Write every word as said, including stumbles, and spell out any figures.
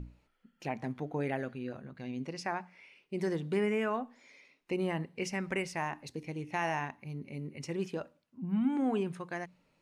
claro, tampoco era lo que, yo, lo que a mí me interesaba. Y entonces B B D O tenían esa empresa especializada en, en, en servicio muy enfocada